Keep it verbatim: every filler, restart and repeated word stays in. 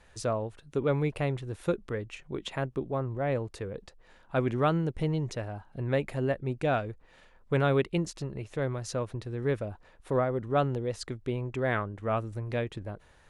resolved that when we came to the footbridge, which had but one rail to it, I would run the pin into her and make her let me go, when I would instantly throw myself into the river, for I would run the risk of being drowned rather than go to that.